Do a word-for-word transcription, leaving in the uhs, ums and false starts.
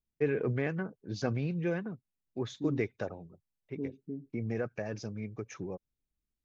फिर मैं ना जमीन जो है ना उसको हम्म। देखता रहूंगा, ठीक है, ठीक है। कि मेरा पैर जमीन को छुआ,